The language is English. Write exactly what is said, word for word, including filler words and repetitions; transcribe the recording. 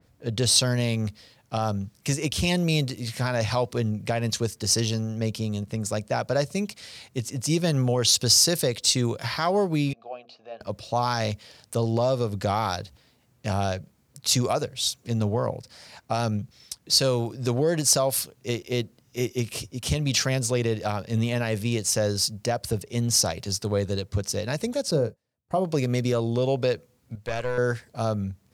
discerning, um, because it can mean to kind of help in guidance with decision making and things like that. But I think it's it's even more specific to how are we going to then apply the love of God uh, to others in the world. Um, so the word itself, it it it, it can be translated uh, in the N I V. It says depth of insight is the way that it puts it, and I think that's a probably maybe a little bit better. Um,